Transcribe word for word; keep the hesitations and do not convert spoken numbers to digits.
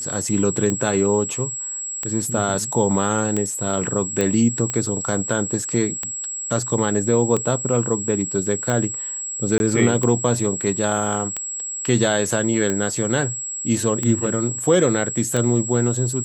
Asilo treinta y ocho, pues está Ujú. Ascoman, está el Rock Delito, que son cantantes que Ascoman es de Bogotá, pero el Rock Delito es de Cali. Entonces es una Sí. agrupación que ya, que ya es a nivel nacional y son, y Ujú. fueron, fueron artistas muy buenos en su